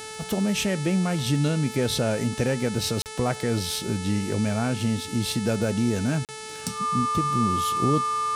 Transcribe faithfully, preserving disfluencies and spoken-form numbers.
Atualmente é bem mais dinâmica essa entrega dessas placas de homenagens e cidadania, né? Em tempos outros,